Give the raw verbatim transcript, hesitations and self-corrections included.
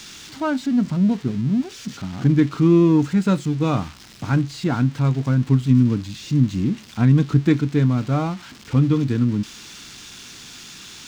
투할 수 있는 방법이 없는 겁니까? 근데 그 회사 수가 많지 않다고 과연 볼 수 있는 것인지 아니면 그때그때마다 변동이 되는 건지